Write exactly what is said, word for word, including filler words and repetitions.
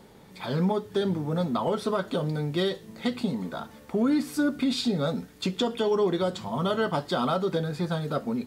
잘못된 부분은 나올 수밖에 없는 게 해킹입니다. 보이스피싱은 직접적으로 우리가 전화를 받지 않아도 되는 세상이다 보니